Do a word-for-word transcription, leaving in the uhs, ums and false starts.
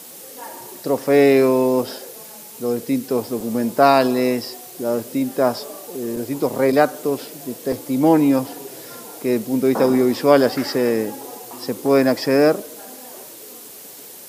trofeos, los distintos documentales, las distintas, eh, los distintos relatos, testimonios que desde el punto de vista audiovisual así se, se pueden acceder.